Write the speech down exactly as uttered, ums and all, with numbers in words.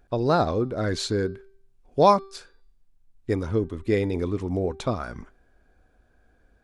Aloud, I said, "What?" in the hope of gaining a little more time.